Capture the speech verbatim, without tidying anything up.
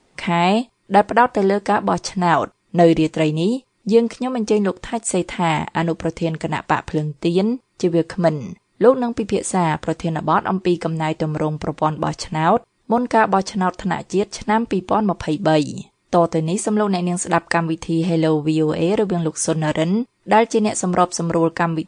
ខែដែលផ្ដោតទៅលើការបោះឆ្នោតនៅរាត្រីនេះយើងខ្ញុំអញ្ជើញលោកថាច់សេថាអនុប្រធានគណៈបកភ្លើងទៀនជាវាគ្មិនលោកនឹងពិភាក្សាប្រធានបទអំពីកំណែទម្រង់ប្រព័ន្ធបោះឆ្នោតមុនការបោះឆ្នោតថ្នាក់ជាតិឆ្នាំពីរពាន់ម្ភៃបីតទៅនេះសូមលោកអ្នកនាងស្ដាប់កម្មវិធី Hello វី អូ เอ រវាងលោកសុននរិនដែលជាអ្នកសម្របសម្រួលកម្មវិ